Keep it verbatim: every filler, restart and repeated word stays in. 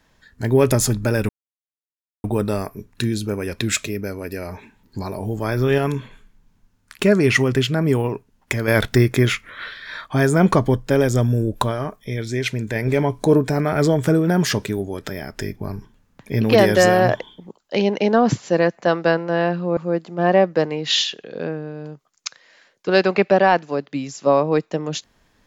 Meg volt az, hogy belerugod a tűzbe, vagy a tüskébe, vagy a valahova, ez olyan kevés volt, és nem jól keverték, és ha ez nem kapott el ez a móka érzés, mint engem, akkor utána azon felül nem sok jó volt a játékban. Én igen, úgy érzem. De én, én azt szerettem benne, hogy, hogy már ebben is ö, tulajdonképpen rád volt bízva, hogy te most